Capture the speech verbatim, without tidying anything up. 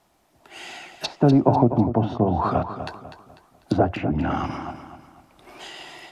Jste-li ochotní poslouchat, začínám.